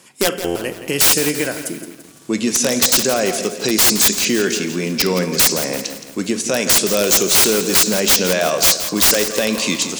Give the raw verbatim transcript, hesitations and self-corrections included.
e al quale essere grati. We give thanks today for the peace and security we enjoy in this land. We give thanks for those who have served this nation of ours. We say thank you to the